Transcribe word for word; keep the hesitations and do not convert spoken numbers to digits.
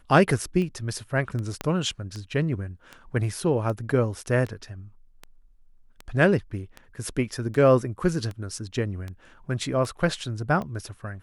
I could speak to Mister Franklin's astonishment as genuine when he saw how the girl stared at him. Penelope could speak to the girl's inquisitiveness as genuine when she asked questions about Mister Franklin.